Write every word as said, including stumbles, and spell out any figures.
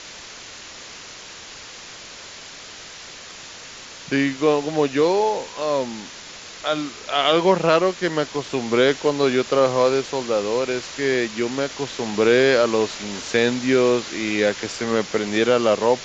Sí, como yo, um, al- algo raro que me acostumbré cuando yo trabajaba de soldador es que yo me acostumbré a los incendios y a que se me prendiera la ropa.